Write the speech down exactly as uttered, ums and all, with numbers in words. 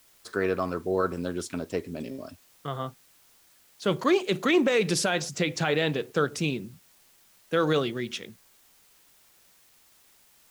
graded on their board, and they're just going to take him anyway. Uh-huh. So if Green, if Green Bay decides to take tight end at thirteen, they're really reaching.